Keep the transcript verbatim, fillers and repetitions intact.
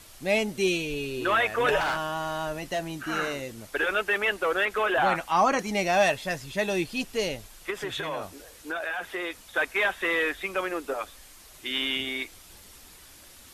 Mentira. No hay cola. No, me está mintiendo. Pero no te miento, no hay cola. Bueno, ahora tiene que haber, ya si ya lo dijiste. ¿Qué sé yo? No, hace, saqué hace cinco minutos. Y